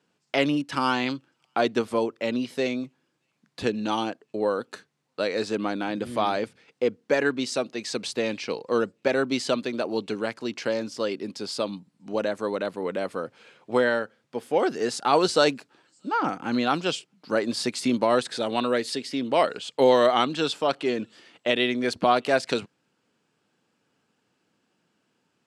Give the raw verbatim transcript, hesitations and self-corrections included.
anytime I devote anything to not work, like as in my nine to five, it better be something substantial, or it better be something that will directly translate into some whatever, whatever, whatever. Where before this, I was like, nah, I mean, I'm just writing sixteen bars because I want to write sixteen bars. Or I'm just fucking editing this podcast because